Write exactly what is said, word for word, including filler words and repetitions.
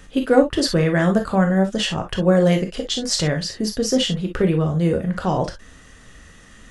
He groped his way round the corner of the shop to where lay the kitchen stairs, whose position he pretty well knew, and called,